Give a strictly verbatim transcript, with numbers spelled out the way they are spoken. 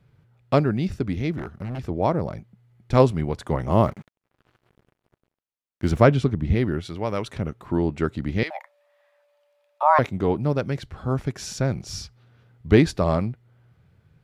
underneath the behavior, underneath the waterline, tells me what's going on. Because if I just look at behavior, it says, wow, that was kind of cruel, jerky behavior. Or I can go, no, that makes perfect sense based on